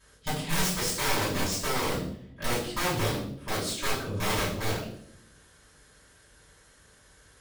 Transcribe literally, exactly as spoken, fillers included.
He cast the stone at my stone, and he killed him for a stroke of my breath.